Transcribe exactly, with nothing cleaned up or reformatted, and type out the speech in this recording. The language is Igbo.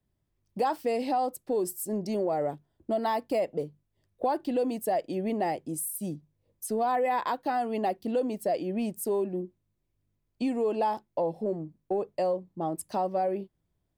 Gafee HealthPost ndị nwara nọ n'aka ekpe, kwọọ kilomita iri na isii, tụgharịa aka nri na kilomita iri itoolu, iruola Ohum O L Mount Calvary.